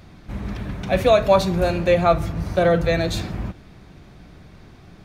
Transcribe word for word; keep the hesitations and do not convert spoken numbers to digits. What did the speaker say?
I feel like Washington, they have better advantage.